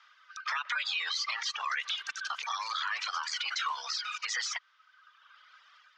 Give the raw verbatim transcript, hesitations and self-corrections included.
Proper use and storage of all high-velocity tools is essential.